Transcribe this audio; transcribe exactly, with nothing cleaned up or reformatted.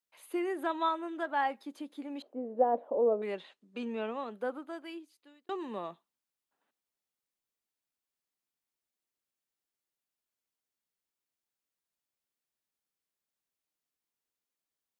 Senin zamanında belki çekilmiş diziler olabilir, bilmiyorum ama Dadı Dadı'yı hiç duydun mu?